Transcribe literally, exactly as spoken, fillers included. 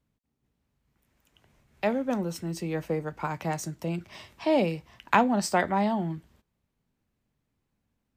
Ever been listening to your favorite podcast and think, hey, I want to start my own?